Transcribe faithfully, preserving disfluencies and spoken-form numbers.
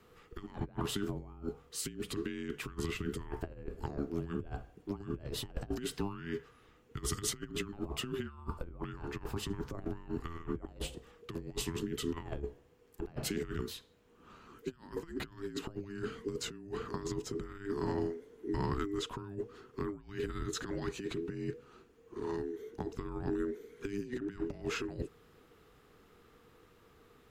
receiver seems to be transitioning to the ball uh, really, really well. So of these three, it's, it's Higgins, your number two here, or you have Jefferson after him, and most the listeners need to know T. Higgins. Yeah, I think uh, he's probably the two as of today uh, uh, in this crew, and really it's kind of like he could be um, up there. I mean, he, he could be a ball Shenault.